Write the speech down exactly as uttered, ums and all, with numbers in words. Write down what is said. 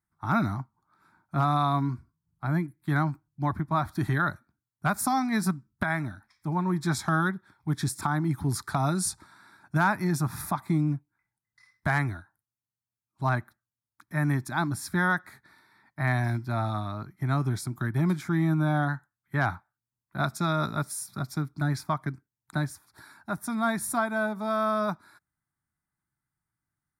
I don't know. Um, I think, you know, more people have to hear it. That song is a banger. The one we just heard, which is Time Equals Cuz, that is a fucking banger. Like, and it's atmospheric, and uh, you know, there's some great imagery in there. Yeah, that's a that's that's a nice fucking nice. That's a nice side of uh,